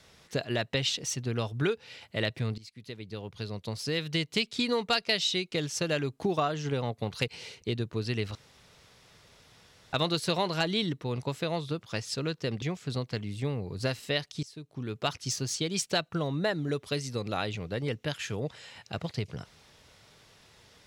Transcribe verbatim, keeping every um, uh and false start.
La pêche, c'est de l'or bleu. Elle a pu en discuter avec des représentants C F D T qui n'ont pas caché qu'elle seule a le courage de les rencontrer et de poser les vrais. Avant de se rendre à Lille pour une conférence de presse sur le thème Dion, faisant allusion aux affaires qui secouent le Parti socialiste, appelant même le président de la région, Daniel Percheron, à porter plainte.